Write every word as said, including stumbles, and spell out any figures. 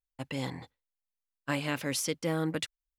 Step in. I have her sit down between